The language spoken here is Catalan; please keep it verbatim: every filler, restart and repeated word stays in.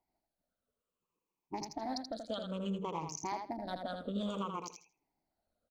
Estava especialment interessat en la teoria de la varietat.